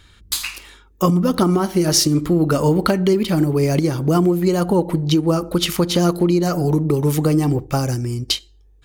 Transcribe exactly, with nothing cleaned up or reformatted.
Omubaka Mathias Mpuuga obukadde bitaano bwe yalya bwamuviirako okuggibwa ku kifo ky'akulira oludda oluvuganya mu Paalamenti.